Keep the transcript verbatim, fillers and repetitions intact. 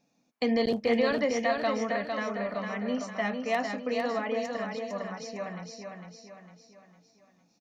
En el interior destaca un retablo romanista que ha sufrido varias transformaciones.